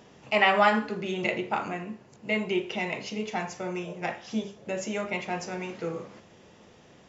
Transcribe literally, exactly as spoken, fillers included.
and I want to be in that department, then they can actually transfer me like he the C E O can transfer me to